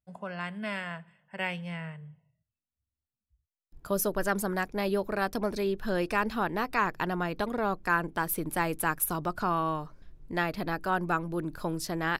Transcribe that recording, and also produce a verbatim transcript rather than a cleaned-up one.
มงคลล้านนารายงานโฆษกประจำสำนักนายกรัฐมนตรีเผยการถอดหน้ากากอนามัยต้องรอการตัดสินใจจากสบค.นายธนากร บางบุญคงชนะ